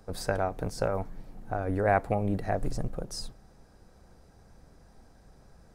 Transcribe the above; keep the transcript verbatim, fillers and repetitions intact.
set up, and so uh, your app won't need to have these inputs.